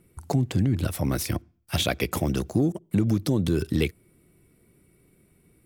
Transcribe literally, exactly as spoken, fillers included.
Contenu de la formation. À chaque écran de cours, le bouton de « Lecture »